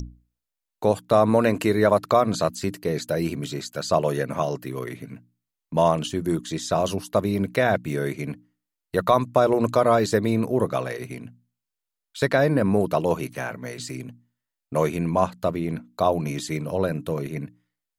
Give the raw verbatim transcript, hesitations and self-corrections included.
Kohtaan monenkirjavat kansat sitkeistä ihmisistä salojen haltioihin, maan syvyyksissä asustaviin kääpiöihin ja kamppailun karaisemiin urgaleihin, sekä ennen muuta lohikäärmeisiin, noihin mahtaviin, kauniisiin olentoihin,